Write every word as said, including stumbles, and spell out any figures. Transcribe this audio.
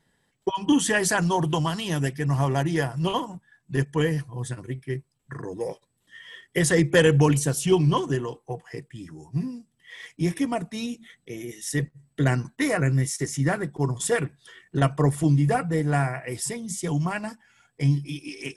conduce a esa nordomanía de que nos hablaría, ¿no? Después José Enrique Rodó. Esa hiperbolización, ¿no? De lo objetivo. ¿Mm? Y es que Martí eh, se plantea la necesidad de conocer la profundidad de la esencia humana en, en,